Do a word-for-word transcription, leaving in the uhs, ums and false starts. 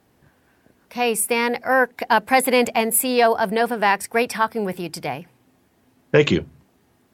Okay, Stan Erck, uh, President and C E O of Novavax, great talking with you today. Thank you.